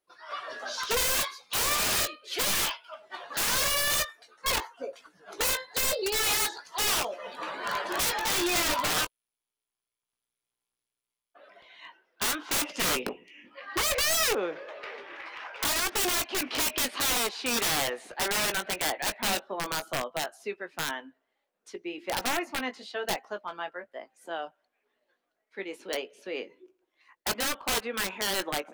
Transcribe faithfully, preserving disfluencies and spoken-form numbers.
Shut and check! I'm fifty, fifty years old. fifty years old. I'm fifty. Woohoo! I don't think I can kick as high as she does. I really don't think I'd, I'd probably pull a muscle, but super fun to be fit. I've always wanted to show that clip on my birthday, so pretty sweet, sweet. I don't quite do my hair like